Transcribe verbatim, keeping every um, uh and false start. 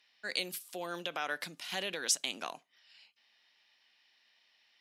informed about our competitors' angle.